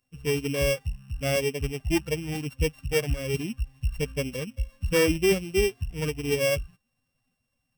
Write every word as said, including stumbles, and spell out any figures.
So இதில் நான் இதை கொஞ்சம் கூட்டுறேன், நூறு ஸ்டெப்ஸ் போகிற மாதிரி செட் பண்ணுறேன். ஸோ இது வந்து உங்களுக்கு